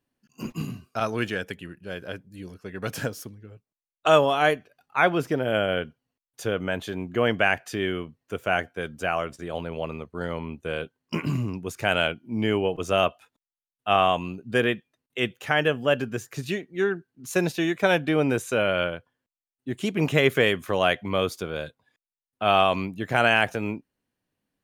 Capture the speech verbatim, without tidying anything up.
uh, Luigi, I think you I, I, you look like you're about to have something. Go ahead. Oh, I I was gonna to mention going back to the fact that Zallard's the only one in the room that was kind of knew what was up. Um, that it it kind of led to this because you you're Sinister. You're kind of doing this. Uh, you're keeping kayfabe for like most of it. Um, you're kind of acting